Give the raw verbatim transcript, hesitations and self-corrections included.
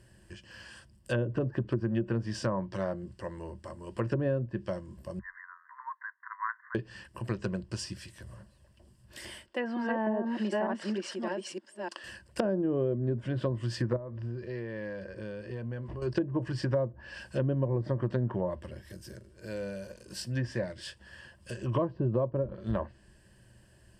Uh, tanto que depois a minha transição para, para, o, meu, para o meu apartamento e para, para a minha vida foi completamente pacífica, não é? Tens uma definição de felicidade? Tenho, a minha definição de felicidade é, é a mesma, eu tenho com a felicidade a mesma relação que eu tenho com a ópera, quer dizer, uh, se me disseres, uh, gostas de ópera? Não.